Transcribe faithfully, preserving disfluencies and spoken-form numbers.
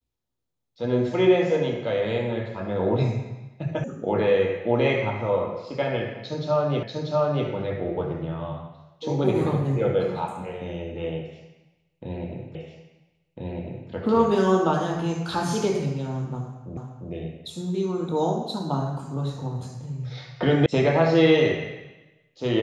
저는 프리랜서니까 여행을 가면 오래, 오래, 오래 가서 시간을 천천히, 천천히 보내고 오거든요. 어, 충분히 그 그러네요. 지역을 다, 네, 네, 네, 네, 그렇게, 그러면 만약에 가시게 되면 막 네. 준비물도 엄청 많고 그러실 것 같은데. 그런데 제가 사실 제